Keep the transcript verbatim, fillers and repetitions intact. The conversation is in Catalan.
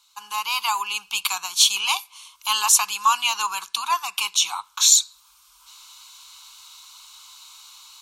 banderera olímpica de Xile en la cerimònia d'obertura d'aquests Jocs.